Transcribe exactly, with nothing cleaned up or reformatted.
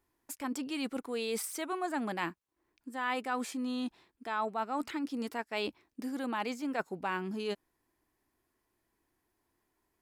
राजखान्थिगिरिफोरखौ एसेबो मोजां मोना, जाय गावसिनि गावबागाव थांखिनि थाखाय धोरोमारि जिंगाखौ बांहोयो।